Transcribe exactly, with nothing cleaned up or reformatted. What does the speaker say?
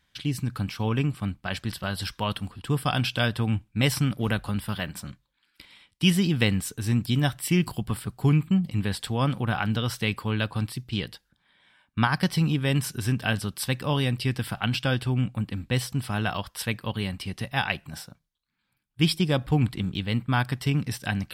schließende Controlling von beispielsweise Sport- und Kulturveranstaltungen, Messen oder Konferenzen. Diese Events sind je nach Zielgruppe für Kunden, Investoren oder andere Stakeholder konzipiert. Marketing-Events sind also zweckorientierte Veranstaltungen und im besten Falle auch zweckorientierte Ereignisse. Wichtiger Punkt im Event-Marketing ist eine